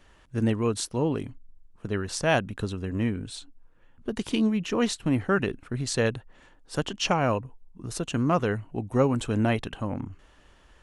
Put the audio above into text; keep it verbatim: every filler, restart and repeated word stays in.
Then they rode slowly, for they were sad because of their news. But the king rejoiced when he heard it, for he said, "Such a child with such a mother will grow into a knight at home."